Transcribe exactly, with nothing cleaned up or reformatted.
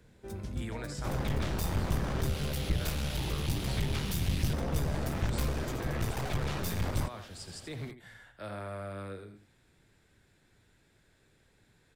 И он е само slaže se s tim.